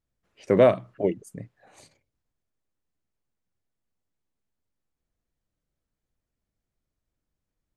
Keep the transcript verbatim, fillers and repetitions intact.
人が多いですね。